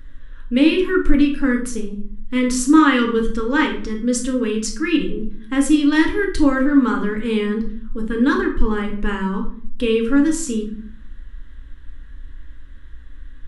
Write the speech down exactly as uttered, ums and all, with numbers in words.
made her pretty curtsy, and smiled with delight at Mister Waite's greeting as he led her toward her mother and, with another polite bow, gave her the seat.